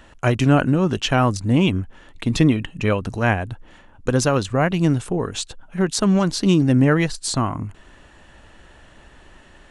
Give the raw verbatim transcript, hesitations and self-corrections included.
I do not know the child's name," continued Gerald the Glad, "but as I was riding in the forest, I heard someone singing the merriest song.